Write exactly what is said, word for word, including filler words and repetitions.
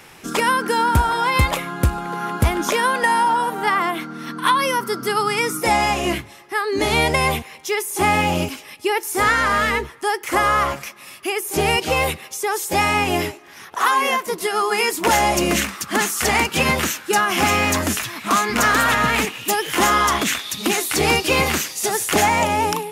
You're going, and you know that all you have to do is stay a minute. Just take your time. The clock is ticking, so stay. All you have to do is wait a second. Your hands on mine. The clock is ticking, so stay.